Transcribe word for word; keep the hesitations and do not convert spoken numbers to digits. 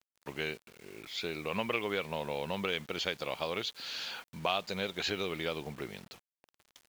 porque se lo nombre el gobierno o lo nombre empresa y trabajadores, va a tener que ser de obligado cumplimiento.